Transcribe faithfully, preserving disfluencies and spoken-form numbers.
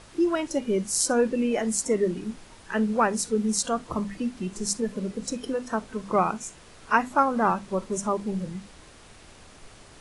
He went ahead soberly and steadily, and once when he stopped completely to sniff at a particular tuft of grass, I found out what was helping him.